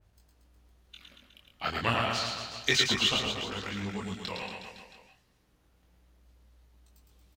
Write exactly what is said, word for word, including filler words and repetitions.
Además, es cruzado por el río Bonito.